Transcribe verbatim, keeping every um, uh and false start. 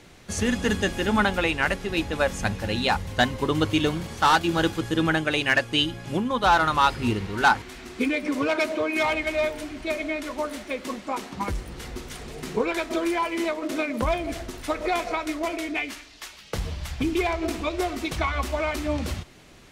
சீர்திருத்த திருமணங்களை நடத்தி வைத்தவர் சங்கரையா. தன் குடும்பத்திலும் சாதி மறுப்பு திருமணங்களை நடத்தி முன்னுதாரணமாக இருந்துள்ளார். இன்னைக்கு உலக தொழிலாளிகளே என்ற கோஷத்தை கொடுத்தார். உலக தொழிலாளிகளே இந்தியாவின் சுதந்திரத்திற்காக போராடினோம்.